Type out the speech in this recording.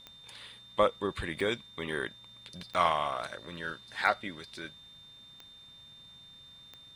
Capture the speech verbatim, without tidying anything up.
but we're pretty good when you're uh, when you're happy with the